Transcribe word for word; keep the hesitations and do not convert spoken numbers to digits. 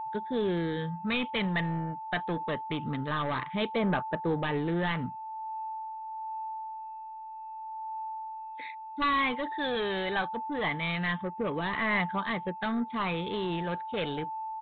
ก็คือไม่เป็นมันประตูเปิดปิดเหมือนเราอ่ะให้เป็นแบบประตูบานเลื่อนใช่ก็คือเราก็เผื่อในอนาคตเผื่อว่าอ่าเขาอาจจะต้องใช้อีรถเข็นหรือ